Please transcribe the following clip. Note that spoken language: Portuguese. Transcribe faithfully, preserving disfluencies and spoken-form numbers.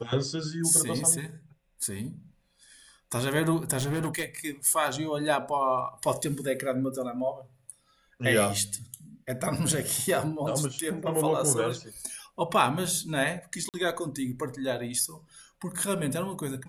mudanças e Sim, ultrapassar. sim. Sim. Estás a ver o, estás a ver o que é que faz eu olhar para, o- para o tempo de ecrã do meu telemóvel? É Yeah. isto. É estarmos aqui há um Não, monte de mas tempo foi a uma boa falar sobre. conversa. Opa, mas não é? Quis ligar contigo, partilhar isto, porque realmente era uma coisa que